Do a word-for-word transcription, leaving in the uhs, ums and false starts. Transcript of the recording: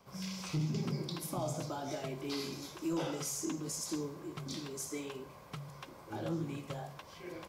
fostered by God, they illness, illness is still doing its thing. I don't believe that.